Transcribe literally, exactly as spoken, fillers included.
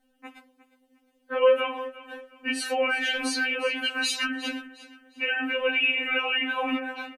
However, this formation simulates restricted variability in value.